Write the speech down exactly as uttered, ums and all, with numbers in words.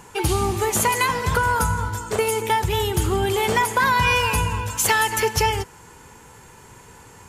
सनम को दिल कभी भूल न पाए, साथ चल